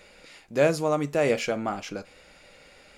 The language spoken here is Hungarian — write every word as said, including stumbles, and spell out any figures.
De ez valami teljesen más lett.